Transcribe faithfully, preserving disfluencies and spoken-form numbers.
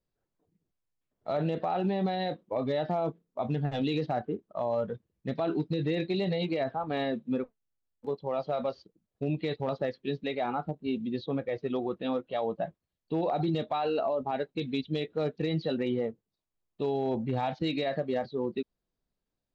अ, नेपाल में मैं गया था अपने फैमिली के साथ ही। और नेपाल उतने देर के लिए नहीं गया था मैं। मेरे को थोड़ा सा बस घूम के थोड़ा सा एक्सपीरियंस लेके आना था कि विदेशों में कैसे लोग होते हैं और क्या होता है। तो अभी नेपाल और भारत के बीच में एक ट्रेन चल रही है। तो बिहार से ही गया था, बिहार से होते